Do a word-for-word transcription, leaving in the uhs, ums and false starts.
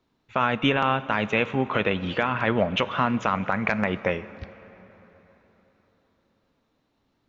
快啲啦!大姐夫佢哋而家喺黃竹坑站等緊你哋